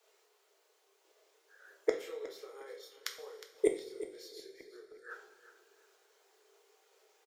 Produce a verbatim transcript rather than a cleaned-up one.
Control is the highest point east of the Mississippi River.